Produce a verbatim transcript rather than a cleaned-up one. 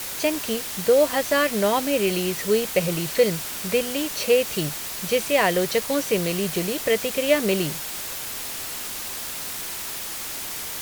बच्चन की दो हज़ार नौ में रिलीज हुई पहली फिल्म दिल्ली छह थी, जिसे आलोचकों से मिली जुली प्रतिक्रिया मिली।